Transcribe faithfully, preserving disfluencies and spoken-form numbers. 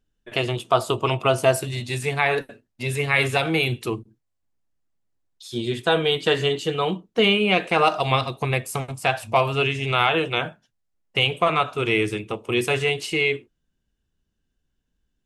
que a gente passou por um processo de desenra... desenraizamento, que justamente a gente não tem aquela uma conexão que certos povos originários, né, tem com a natureza. Então, por isso a gente